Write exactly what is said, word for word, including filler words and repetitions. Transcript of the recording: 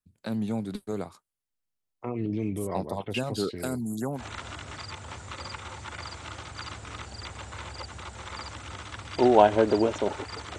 Un million de dollars. Un million de dollars. On Bah, parle après, je bien pense de un que million. Oh, I heard the whistle.